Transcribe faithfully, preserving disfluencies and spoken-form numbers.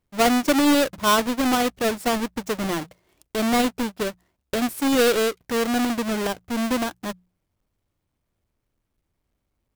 വഞ്ചനയെ ഭാഗികമായി പ്രോത്സാഹിപ്പിച്ചതിനാൽ N I tick N C A A ടൂർണമെന്റിനുള്ള പിന്തുണ